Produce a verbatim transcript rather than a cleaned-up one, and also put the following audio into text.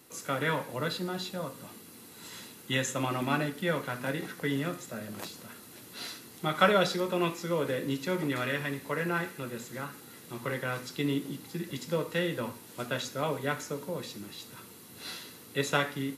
疲れを下ろしましょうとイエス様の招きを語り福音を伝えました。まあ、彼は仕事の都合で日曜日には礼拝に来れないのですが、まあ、これから月に一度程度私と会う約束をしました。江崎